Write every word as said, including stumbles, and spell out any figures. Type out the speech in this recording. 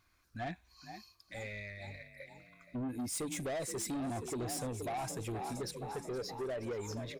né? É... E se eu tivesse assim uma coleção vasta de orquídeas, com certeza eu seguraria aí uma de